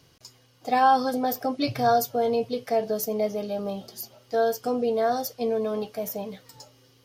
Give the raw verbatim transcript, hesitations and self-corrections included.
Trabajos más complicados pueden implicar docenas de elementos, todos combinados en una única escena.